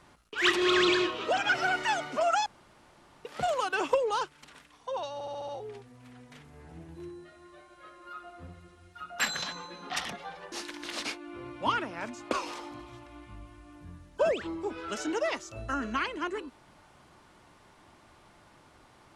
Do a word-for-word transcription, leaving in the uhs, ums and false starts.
What am I gonna do, Pluto? Hula de hula. Oh. Want ads? Ooh, ooh, listen to this. Earn nine hundred.